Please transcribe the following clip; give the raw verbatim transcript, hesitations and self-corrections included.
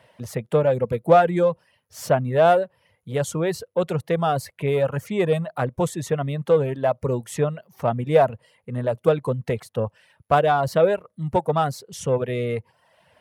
el sector agropecuario, sanidad y a su vez otros temas que refieren al posicionamiento de la producción familiar en el actual contexto. Para saber un poco más sobre